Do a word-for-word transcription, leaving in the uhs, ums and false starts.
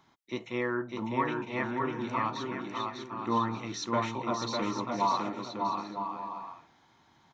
It aired the morning after the Oscars during a special episode of Live.